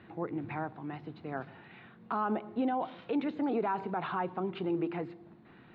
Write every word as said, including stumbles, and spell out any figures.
important and powerful message there. Um, you know, interesting that you'd asked about high functioning, because